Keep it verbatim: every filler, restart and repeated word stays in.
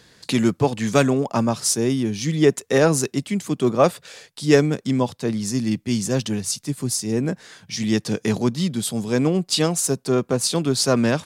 qui est le port du Vallon à Marseille. Juliette Herz est une photographe qui aime immortaliser les paysages de la cité phocéenne. Juliette Hérodi, de son vrai nom, tient cette passion de sa mère